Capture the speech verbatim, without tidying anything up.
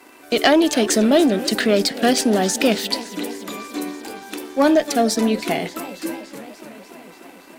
It only takes a moment to create a personalised gift, one that tells them you care.